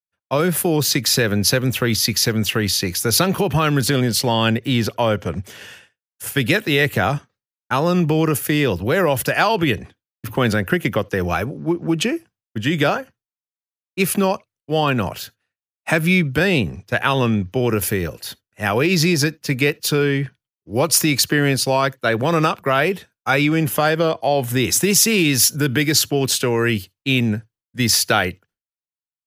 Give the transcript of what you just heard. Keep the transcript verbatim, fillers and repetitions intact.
oh four six seven, seven three six, seven three six. The Suncorp Home Resilience line is open. Forget the Ekka. Allan Border Field. We're off to Albion. If Queensland Cricket got their way, w- would you? Would you go? If not, why not? Have you been to Allan Border Field? How easy is it to get to? What's the experience like? They want an upgrade. Are you in favour of this? This is the biggest sports story in this state.